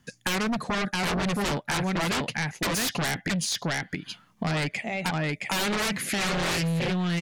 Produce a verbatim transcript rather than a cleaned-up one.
out on the court, I want to feel athletic, athletic, scrappy, and scrappy. Like, okay. like I like feeling, feeling